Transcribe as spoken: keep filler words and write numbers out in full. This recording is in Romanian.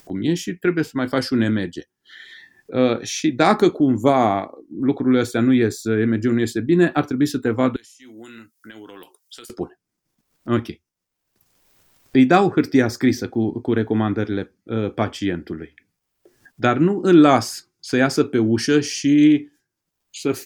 cum e și trebuie să mai faci un E M G. Uh, și dacă cumva lucrurile astea nu ies, E M G-ul nu iese bine, ar trebui să te vadă și un neurolog, să spune. Ok. Îi dau hârtia scrisă cu, cu recomandările uh, pacientului, dar nu îl las să iasă pe ușă și să